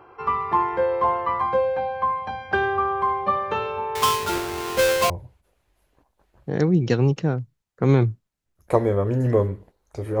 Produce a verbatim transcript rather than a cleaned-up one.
Eh oui, Guernica, quand même. Quand même, un minimum. T'as vu